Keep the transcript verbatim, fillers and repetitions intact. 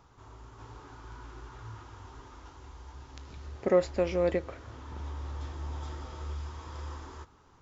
просто жорик